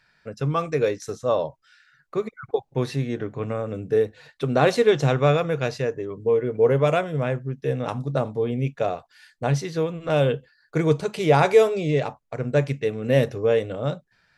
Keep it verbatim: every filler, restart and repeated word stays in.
전망대가 있어서 거기를 꼭 보시기를 권하는데 좀 날씨를 잘 봐가며 가셔야 돼요. 뭐 이렇게 모래바람이 많이 불 때는 아무것도 안 보이니까 날씨 좋은 날, 그리고 특히 야경이 아- 아름답기 때문에 두바이는